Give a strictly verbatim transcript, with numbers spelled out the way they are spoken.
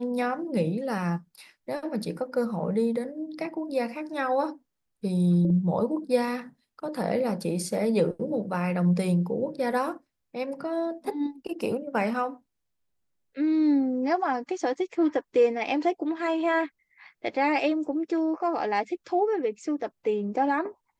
Nhóm nghĩ là nếu mà chị có cơ hội đi đến các quốc gia khác nhau á, thì mỗi quốc gia có thể là chị sẽ giữ một vài đồng tiền của quốc gia đó. Em có thích Ừm, cái kiểu như vậy không? ừm, Nếu mà cái sở thích sưu tập tiền này em thấy cũng hay ha. Thật ra em cũng chưa có gọi là thích thú với việc sưu tập tiền cho lắm.